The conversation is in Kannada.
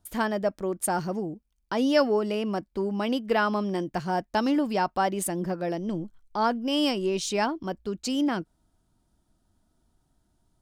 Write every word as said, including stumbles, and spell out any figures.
ರಾಜಸ್ಥಾನದ ಪ್ರೋತ್ಸಾಹವು ಅಯ್ಯವೋಲೆ ಮತ್ತು ಮಣಿಗ್ರಾಮಂನಂತಹ ತಮಿಳು ವ್ಯಾಪಾರಿ ಸಂಘಗಳನ್ನು ಆಗ್ನೇಯ ಏಷ್ಯಾ ಮತ್ತು ಚೀನಾ